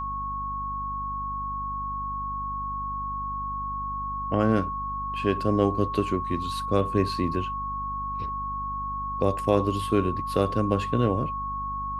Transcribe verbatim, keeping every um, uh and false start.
Aynen. Şeytanın Avukatı da çok iyidir. Scarface iyidir. Godfather'ı söyledik. Zaten başka ne var?